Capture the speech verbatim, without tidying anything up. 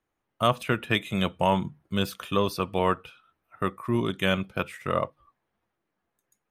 After taking a bomb, Miss Close aboard, her crew again patched her up.